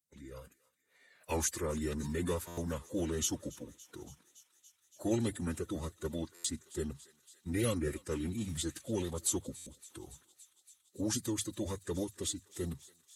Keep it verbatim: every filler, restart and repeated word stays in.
Australian megafauna kuolee sukupuuttoon. kolmekymmentätuhatta vuotta sitten Neandertalin ihmiset kuolevat sukupuuttoon. kuusitoistatuhatta vuotta sitten